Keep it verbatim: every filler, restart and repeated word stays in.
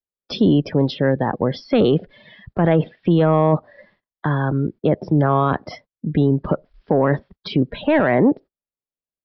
T to ensure that we're safe, but I feel um, it's not being put forth to parents